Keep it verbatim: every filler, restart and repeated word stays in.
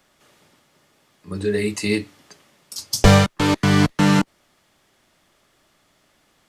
Modulated